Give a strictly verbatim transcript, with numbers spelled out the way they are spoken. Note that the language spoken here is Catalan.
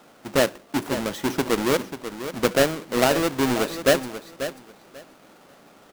Universitat i Formació Superior depèn l'àrea d'universitats